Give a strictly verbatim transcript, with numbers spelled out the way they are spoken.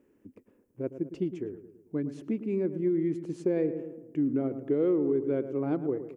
that the teacher, when speaking of you, used to say, "Do not go with that lampwick."